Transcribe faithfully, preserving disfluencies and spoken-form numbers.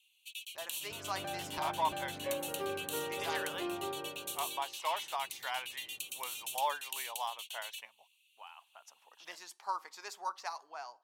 that if things like this happen... I bought those too. Did you really? Uh, my star stock strategy was largely a lot of Paris Campbell. Wow, that's unfortunate. This is perfect. So this works out well.